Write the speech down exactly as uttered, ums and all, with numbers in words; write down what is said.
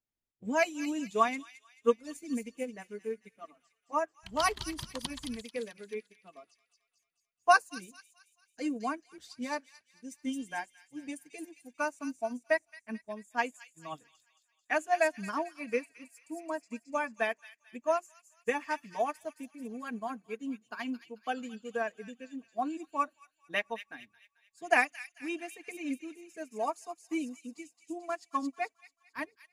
Why you will join Progressive Medical Laboratory Technology, or what is Progressive Medical Laboratory Technology? Firstly, I want to share these things that we basically focus on compact and concise knowledge, as well as nowadays it's too much required that because there have lots of people who are not getting time properly into their education only for lack of time. So that we basically introduce as lots of things which is too much compact and